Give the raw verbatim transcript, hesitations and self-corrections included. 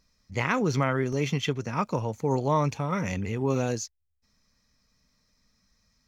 that was my relationship with alcohol for a long time. It was